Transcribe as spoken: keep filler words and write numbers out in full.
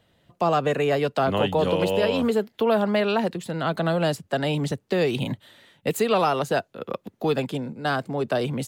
palaveria, jotain no kokoontumista. Joo. Ja ihmiset, tuleehan meidän lähetyksen aikana yleensä tänne ihmiset töihin. Että sillä lailla sä kuitenkin näet muita ihmis,